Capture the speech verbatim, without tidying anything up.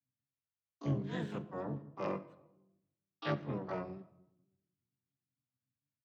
Invisible, but everywhere.